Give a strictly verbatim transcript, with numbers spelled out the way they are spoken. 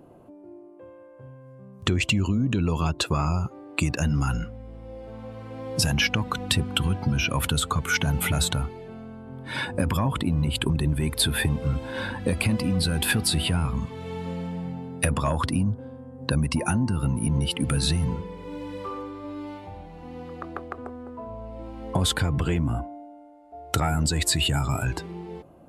Durch die Rue de l'Oratoire geht ein Mann. Sein Stock tippt rhythmisch auf das Kopfsteinpflaster. Er braucht ihn nicht, um den Weg zu finden. Er kennt ihn seit vierzig Jahren. Er braucht ihn, damit die anderen ihn nicht übersehen. Oskar Bremer, dreiundsechzig Jahre alt.